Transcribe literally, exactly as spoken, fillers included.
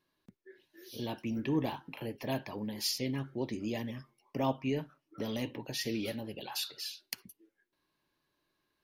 La pintura retrata una escena quotidiana pròpia de l'època sevillana de Velázquez.